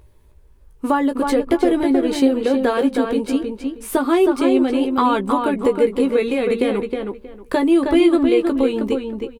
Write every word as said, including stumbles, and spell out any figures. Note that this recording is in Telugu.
వాళ్లకు చట్టపరమైన విషయంలో దారి చూపించి సహాయం చేయమని ఆ అడ్వొకేట్ దగ్గరికి వెళ్లి అడిగాను, కానీ ఉపయోగం లేకపోయింది.